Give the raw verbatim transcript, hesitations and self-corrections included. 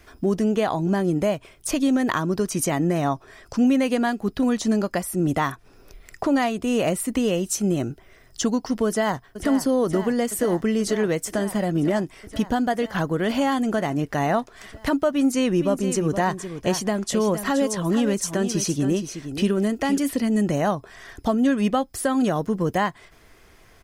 모든 게 엉망인데 책임은 아무도 지지 않네요. 국민에게만 고통을 주는 것 같습니다. 콩아이디 에스디에이치님. 조국 후보자 평소 노블레스 오블리주를 외치던 사람이면 비판받을 각오를 해야 하는 것 아닐까요? 편법인지 위법인지보다 애시당초 사회 정의 외치던 지식인이 뒤로는 딴짓을 했는데요. 법률 위법성 여부보다